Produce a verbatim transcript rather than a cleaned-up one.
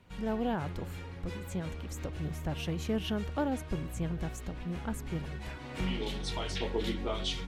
laureatów, policjantki w stopniu starszej sierżant oraz policjanta w stopniu aspiranta. Miło, że z Państwa powitać